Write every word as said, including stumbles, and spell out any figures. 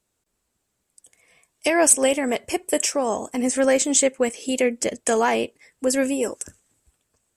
Eros later met Pip the Troll and his relationship with Heater D- Delight was revealed.